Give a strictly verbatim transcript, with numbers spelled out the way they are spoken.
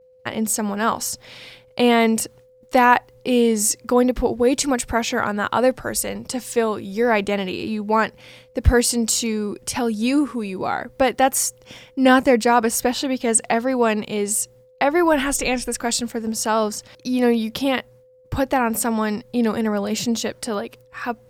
in someone else. And that is going to put way too much pressure on that other person to fill your identity. You want the person to tell you who you are, but that's not their job, especially because everyone is, everyone has to answer this question for themselves. You know, you can't put that on someone, you know, in a relationship to like have